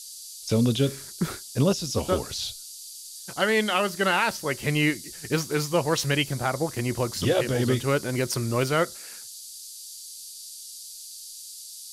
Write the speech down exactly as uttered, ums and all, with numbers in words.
Sound legit? Unless it's a horse. I mean, I was gonna ask, like, can you is is the horse MIDI compatible? Can you plug some yeah, cables baby. into it and get some noise out?